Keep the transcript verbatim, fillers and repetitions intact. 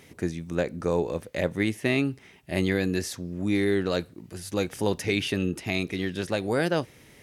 because you've let go of everything and you're in this weird like it's like flotation tank and you're just like, where the f-